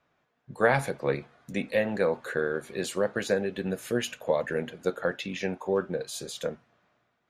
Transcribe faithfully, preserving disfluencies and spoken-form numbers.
Graphically, the Engel curve is represented in the first quadrant of the Cartesian coordinate system.